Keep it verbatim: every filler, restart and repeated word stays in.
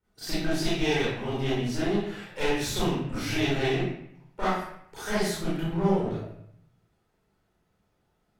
C'est que ces guerres mondialisées, elles sont gérées par presque tout le monde.